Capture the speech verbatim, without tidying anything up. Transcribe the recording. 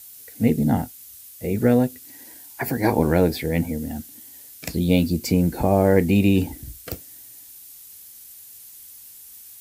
Maybe not. A relic? I forgot what relics are in here, man. It's a Yankee team card. Didi.